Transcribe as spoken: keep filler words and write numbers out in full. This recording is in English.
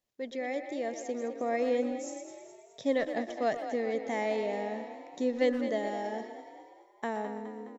Majority of Singaporeans cannot afford to retire given the um